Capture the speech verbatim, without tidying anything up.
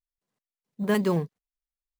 Dindon.